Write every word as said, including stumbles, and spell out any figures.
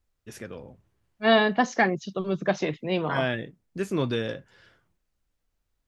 ですけど、うん、確かにちょっと難しいですね、今は。はい。ですので、